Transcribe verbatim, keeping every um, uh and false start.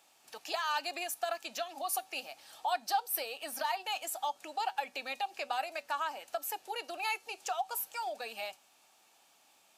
तो क्या आगे भी इस तरह की जंग हो सकती है? और जब से इजराइल ने इस अक्टूबर अल्टीमेटम के बारे में कहा है, तब से पूरी दुनिया इतनी चौकस क्यों हो गई है?